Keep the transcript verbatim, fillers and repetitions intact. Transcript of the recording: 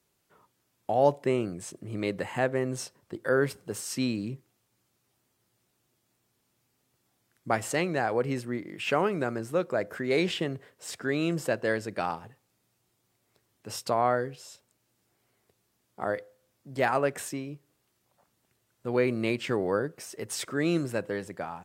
All things. He made the heavens, the earth, the sea. By saying that, what he's re- showing them is, look, like creation screams that there is a God. The stars, our galaxy, the way nature works, it screams that there is a God.